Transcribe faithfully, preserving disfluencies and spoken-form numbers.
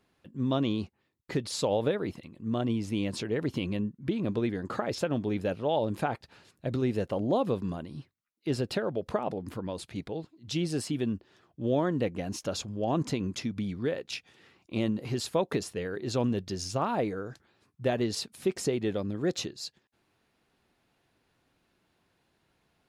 money could solve everything. Money is the answer to everything. And being a believer in Christ, I don't believe that at all. In fact, I believe that the love of money is a terrible problem for most people. Jesus even warned against us wanting to be rich. And his focus there is on the desire that is fixated on the riches.